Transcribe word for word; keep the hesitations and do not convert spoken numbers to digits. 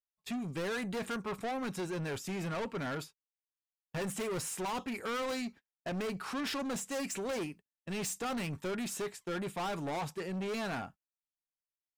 two very different performances in their season openers. Penn State was sloppy early and made crucial mistakes late in a stunning thirty-six thirty-five loss to Indiana.